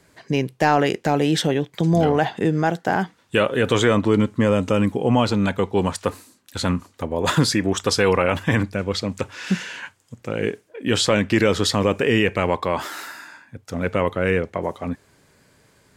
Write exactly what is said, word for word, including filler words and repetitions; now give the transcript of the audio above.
niin tämä oli, tämä oli iso juttu mulle Joo. ymmärtää. Ja, ja tosiaan tuli nyt mieleen tämä niin kuin omaisen näkökulmasta ja sen tavallaan sivusta seuraajan, ei nyt näin voi sanoa, mutta, mutta ei, jossain kirjallisuudessa sanotaan, että ei epävakaa, että on epävakaa, ei epävakaa, niin